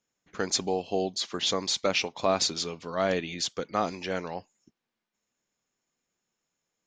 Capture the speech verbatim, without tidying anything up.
principle holds for some special classes of varieties, but not in general.